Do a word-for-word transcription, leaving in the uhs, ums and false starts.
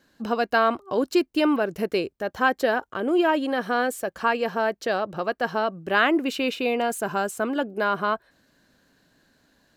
भवताम् औचित्यं वर्धते, तथा च अनुयायिनः सखायः च भवतः ब्राण्ड् विशेषेण सह संलग्नाः